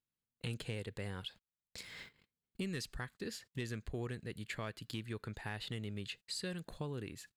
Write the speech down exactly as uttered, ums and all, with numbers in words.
and cared about. In this practice, it is important that you try to give your compassionate image certain qualities